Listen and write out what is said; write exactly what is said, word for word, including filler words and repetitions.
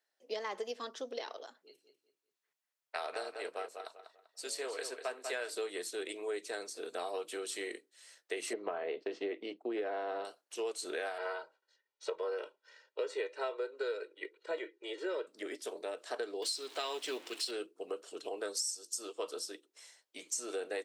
原来的地方住不了了。啊，那没有办法。之前我也是搬家的时候，也是因为这样子，然后就去得去买这些衣柜啊、桌子啊什么的。而且他们的有，他有，你知道有一种的，它的螺丝刀就不是我们普通的十字或者是一致的那